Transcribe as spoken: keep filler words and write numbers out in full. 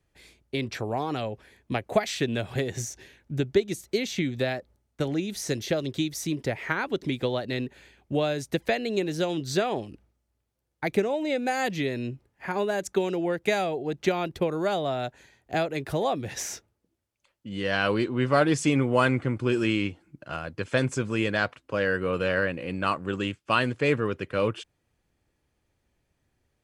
in Toronto. My question, though, is the biggest issue that the Leafs and Sheldon Keefe seemed to have with Mikko Lehtonen was defending in his own zone. I can only imagine how that's going to work out with John Tortorella out in Columbus. Yeah, we, we've already seen one completely uh, defensively inept player go there and, and not really find the favor with the coach.